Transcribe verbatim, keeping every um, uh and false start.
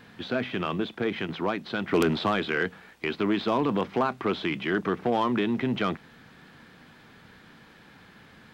Recession on this patient's right central incisor is the result of a flap procedure performed in conjunction